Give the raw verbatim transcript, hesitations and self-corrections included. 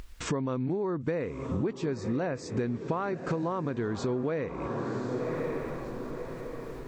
from Amur Bay, which is less than five kilometers away.